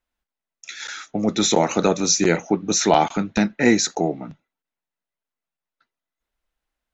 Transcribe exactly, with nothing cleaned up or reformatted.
We moeten zorgen dat we zeer goed beslagen ten ijs komen.